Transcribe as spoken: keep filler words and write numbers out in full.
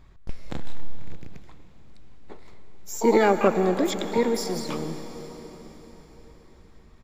Сериал «Папины дочки» первый сезон.